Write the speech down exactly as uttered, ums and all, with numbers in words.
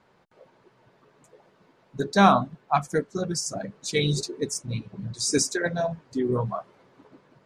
The town, after a plebiscite, changed its name into Cisterna di Roma.